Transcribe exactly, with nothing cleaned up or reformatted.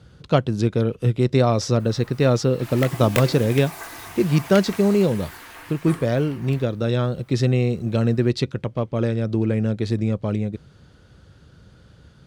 ਘੱਟ ਜ਼ਿਕਰ ਕਿ ਇਤਿਹਾਸ ਸਾਡਾ ਸਿੱਖ ਇਤਿਹਾਸ ਇਕੱਲਾ ਕਿਤਾਬਾਂ 'ਚ ਰਹਿ ਗਿਆ, ਇਹ ਗੀਤਾਂ 'ਚ ਕਿਉਂ ਨਹੀਂ ਆਉਂਦਾ? ਫਿਰ ਕੋਈ ਪਹਿਲ ਨਹੀਂ ਕਰਦਾ, ਜਾਂ ਕਿਸੇ ਨੇ ਗਾਣੇ ਦੇ ਵਿੱਚ ਇੱਕ ਟੱਪਾ ਪਾ ਲਿਆ ਜਾਂ ਦੋ ਲਾਈਨਾਂ ਕਿਸੇ ਦੀਆਂ ਪਾ ਲਈਆਂ।